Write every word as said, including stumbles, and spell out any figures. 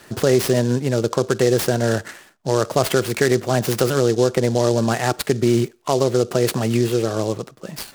in place in, you know, the corporate data center or a cluster of security appliances doesn't really work anymore when my apps could be all over the place, my users are all over the place.